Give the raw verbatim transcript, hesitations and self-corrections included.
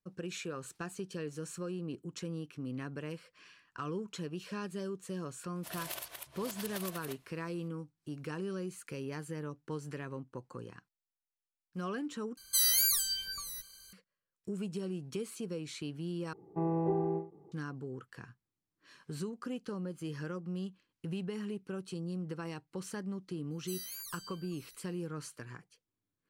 Prišiel Spasiteľ so svojimi učeníkmi na breh a lúče vychádzajúceho slnka pozdravovali krajinu i Galilejské jazero pozdravom pokoja. No len čo uvideli desivejší výjav na búrka. Z úkrytov medzi hrobmi vybehli proti nim dvaja posadnutí muži, ako by ich chceli roztrhať.